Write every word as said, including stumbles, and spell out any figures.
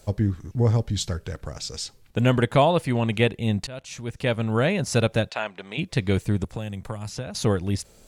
help you, we'll help you start that process. The number to call if you want to get in touch with Kevin Ray and set up that time to meet to go through the planning process, or at least